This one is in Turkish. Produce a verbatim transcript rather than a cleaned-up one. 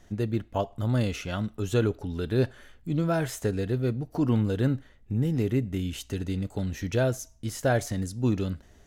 de bir patlama yaşayan özel okulları, üniversiteleri ve bu kurumların neleri değiştirdiğini konuşacağız. İsterseniz buyurun